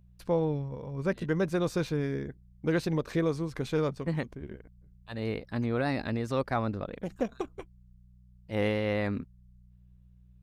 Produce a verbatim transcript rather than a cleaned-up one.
זה, כי באמת זה נושא שברגע שאני מתחיל לזוז, קשה לעצור אותי. אני אולי, אני אזרוק כמה דברים.